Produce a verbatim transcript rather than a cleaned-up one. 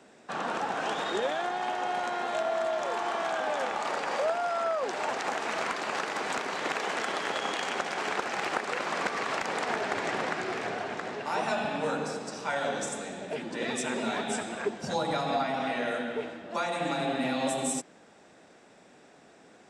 I have worked tirelessly for days and nights, pulling out my hair, biting my nails, and